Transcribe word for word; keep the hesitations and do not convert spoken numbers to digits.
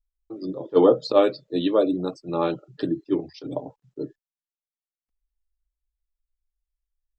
sind auf der Website der jeweiligen nationalen Akkreditierungsstelle aufgeführt.